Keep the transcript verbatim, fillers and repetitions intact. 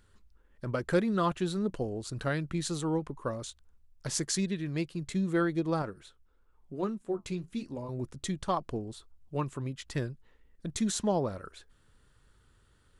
and by cutting notches in the poles and tying pieces of rope across, I succeeded in making two very good ladders, one fourteen feet long with the two top poles, one from each tent, and two small ladders.